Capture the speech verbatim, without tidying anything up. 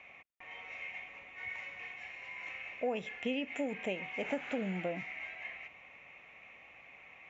Ой, перепутай, это тумбы.